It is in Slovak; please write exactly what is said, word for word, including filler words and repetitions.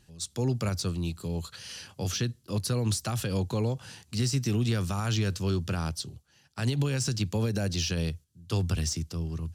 o spolupracovníkoch, o, všet, o celom stave okolo, kde si tí ľudia vážia tvoju prácu. A neboja sa ti povedať, že dobre si to urobil.